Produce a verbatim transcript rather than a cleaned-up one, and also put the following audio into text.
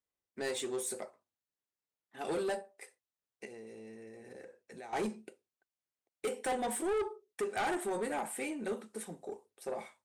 ماشي بص بقى، هقول لك آه... لعيب انت المفروض تبقى عارف هو بيلعب فين لو انت بتفهم كورة بصراحة.